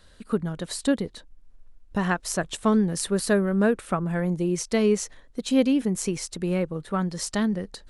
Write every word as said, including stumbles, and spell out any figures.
He could not have stood it. Perhaps such fondness was so remote from her in these days that she had even ceased to be able to understand it.